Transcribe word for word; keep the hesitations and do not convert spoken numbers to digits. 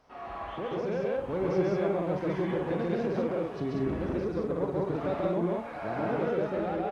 Puede ser, puede ser una estación pertenece a ese reporte espectáculo, la manera de